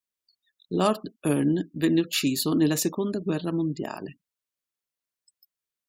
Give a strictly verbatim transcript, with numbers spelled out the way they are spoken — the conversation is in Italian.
Lord Erne venne ucciso nella seconda guerra mondiale.